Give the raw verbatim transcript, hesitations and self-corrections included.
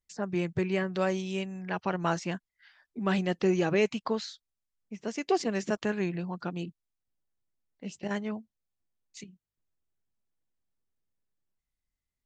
también peleando ahí en la farmacia. Imagínate, diabéticos. Esta situación está terrible, Juan Camilo. Este año, sí.